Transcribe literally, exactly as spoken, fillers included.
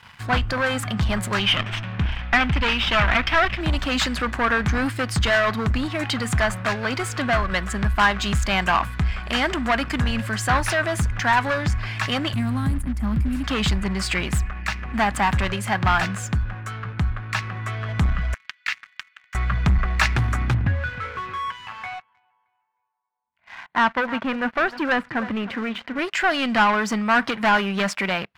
flight delays, and cancellations. On today's show, our telecommunications reporter Drew Fitzgerald will be here to discuss the latest developments in the five G standoff and what it could mean for cell service, travelers, and the airlines and telecommunications industries. That's after these headlines. Apple became the first U S company to reach three trillion dollars in market value yesterday,